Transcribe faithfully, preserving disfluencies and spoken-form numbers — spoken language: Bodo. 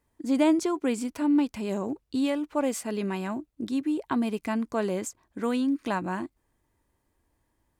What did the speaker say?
जिदाइनजौ ब्रैजिथाम मायथाइयाव इयेल फरायसालिमायाव गिबि आमेरिकान कलेज रयिं क्लाबआ